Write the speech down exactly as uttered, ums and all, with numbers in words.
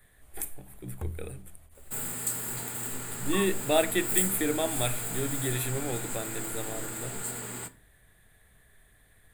Okuduk o kadar. Bir marketing firmam var. Böyle bir gelişimim oldu pandemi zamanında.